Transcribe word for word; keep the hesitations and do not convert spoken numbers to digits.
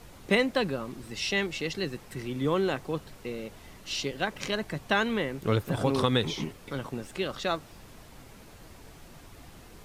פנטגרם זה שם שיש לאיזה טריליון להקות, אה, שרק חלק קטן מהם... או לפחות אנחנו, חמש. אנחנו נזכיר עכשיו,